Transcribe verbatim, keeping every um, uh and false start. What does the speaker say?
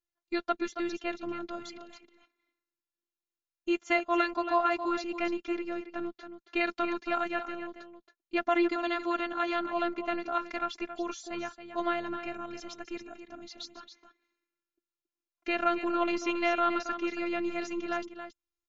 jotta pystyisi kertomaan toisille. Itse olen koko aikuisikäni kirjoittanut, kertonut ja ajatellut, ja parinkymmenen vuoden ajan olen pitänyt ahkerasti kursseja omaelämäkerrallisesta kirjoittamisesta. Kerran kun olin signeeraamassa kirjojani helsinkiläis